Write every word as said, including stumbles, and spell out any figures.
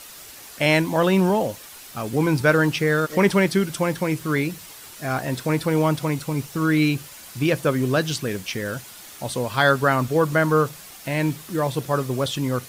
And Marlene Roll, uh, Women's Veteran Chair, twenty twenty-two to twenty twenty-three, uh, and twenty twenty-one, twenty twenty-three V F W Legislative Chair, also a Higher Ground board member, and you're also part of the Western New York